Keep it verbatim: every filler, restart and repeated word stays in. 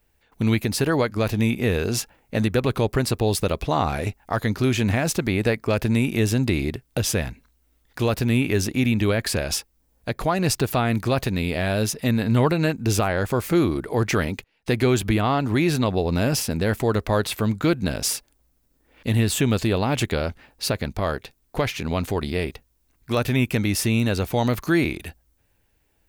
When we consider what gluttony is and the biblical principles that apply, our conclusion has to be that gluttony is indeed a sin. Gluttony is eating to excess. Aquinas defined gluttony as an inordinate desire for food or drink that goes beyond reasonableness and therefore departs from goodness. In his Summa Theologica, second part, question one forty-eight, gluttony can be seen as a form of greed.